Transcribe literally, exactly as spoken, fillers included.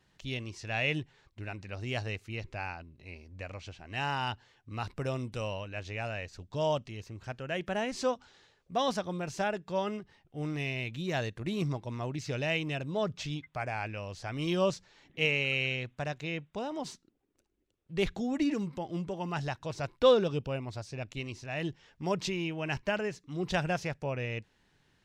aquí en Israel durante los días de fiesta eh, de Rosh Hashaná, más pronto la llegada de Sukkot y de Simchat Torah. Y para eso vamos a conversar con un eh, guía de turismo, con Mauricio Leiner, Mochi para los amigos, eh, para que podamos descubrir un, po un poco más las cosas, todo lo que podemos hacer aquí en Israel. Mochi, buenas tardes, muchas gracias por... Eh...